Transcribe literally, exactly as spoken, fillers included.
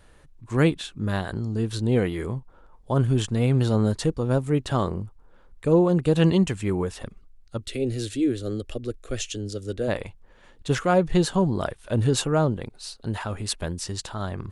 Great man lives near you, one whose name is on the tip of every tongue. Go and get an interview with him. Obtain his views on the public questions of the day. Describe his home life and his surroundings, and how he spends his time.